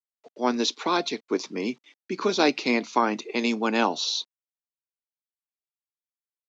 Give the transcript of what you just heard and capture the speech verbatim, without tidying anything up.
on this project with me because I can't find anyone else.